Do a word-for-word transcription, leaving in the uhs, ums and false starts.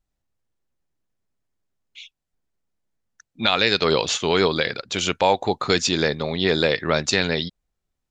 哪类的都有，所有类的，就是包括科技类、农业类、软件类。